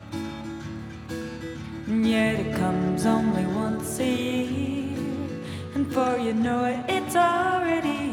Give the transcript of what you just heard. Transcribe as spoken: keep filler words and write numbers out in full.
Yet it comes only once a year, and before you know it, it's already